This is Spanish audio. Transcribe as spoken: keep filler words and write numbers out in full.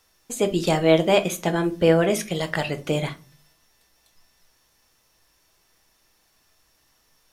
de Villaverde estaban peores que la carretera.